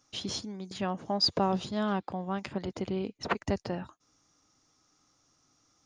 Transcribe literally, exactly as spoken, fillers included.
Difficile, Midi en France parvient à convaincre les téléspectateurs.